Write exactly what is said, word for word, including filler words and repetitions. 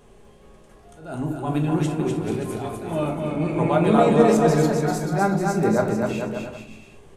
Da, nu, oamenii nu știu, nu știu, vedeți, acum, probabil... Nu e interesant să spuneam de zile,